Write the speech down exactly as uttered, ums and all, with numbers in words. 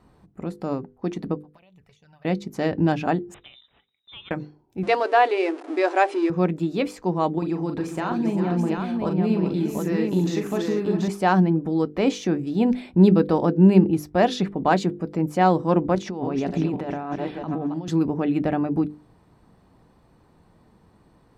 Просто хочу тебе попередити, що навряд чи це, на жаль, Йдемо далі. Біографією Гордієвського або його досягненнями. Одним із інших важливих досягнень було те, що він нібито одним із перших побачив потенціал Горбачова як лідера або можливого лідера майбутнього